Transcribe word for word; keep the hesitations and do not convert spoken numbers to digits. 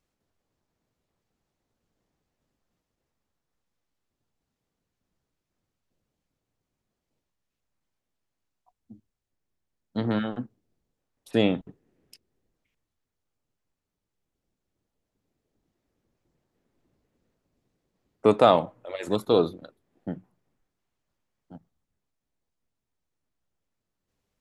Uhum. Sim. Total. É mais gostoso mesmo.